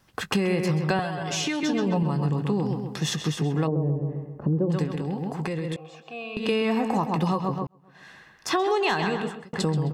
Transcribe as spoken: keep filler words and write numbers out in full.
그렇게 잠깐 쉬어주는 것만으로도 불쑥불쑥 올라오는 감정들도 고개를 좀 숙이게 할 것 같기도 하고 창문이 아니어도 좋겠죠. 뭐